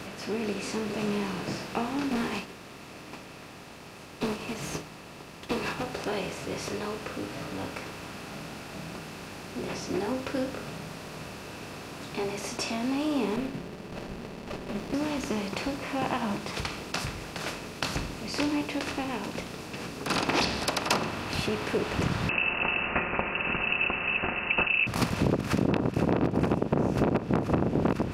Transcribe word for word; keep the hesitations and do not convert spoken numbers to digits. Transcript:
It's really something else. Oh my. In his, in her place, there's no poop. Look. There's no poop. And it's ten A M As soon as I took her out, as soon as I took her out, she pooped.